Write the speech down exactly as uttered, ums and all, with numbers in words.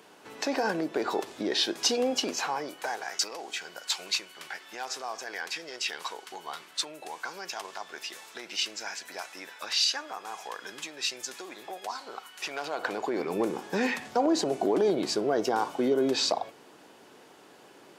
这个案例背后也是经济差异带来择偶权的重新分配。你要知道，在两千年前后，我们中国刚刚加入 W T O， 内地薪资还是比较低的，而香港那会儿人均的薪资都已经过万了。听到这儿，可能会有人问了，哎，那为什么国内女生外嫁会越来越少？